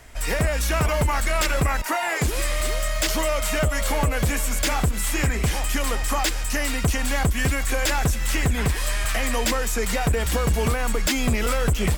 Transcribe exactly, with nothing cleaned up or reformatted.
Headshot, oh my God, am I crazy? Drugs every corner, this is Gotham City. Killer crop, came to kidnap you to cut out your kidney. Ain't no mercy, got that purple Lamborghini lurking.